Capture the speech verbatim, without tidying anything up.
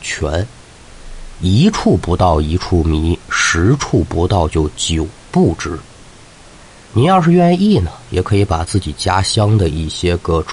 全。一处不到一处迷，十处不到就九不知。您要是愿意呢，也可以把自己家乡的一些个